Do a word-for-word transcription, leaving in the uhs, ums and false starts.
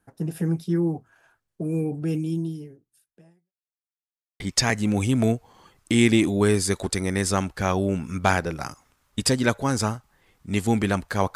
Aquele filme que o, o Benini hitaji muhimu ili uweze kutengeneza mkaa huu mbadala. Hitaji la kwanza ni vumbi la mkaa.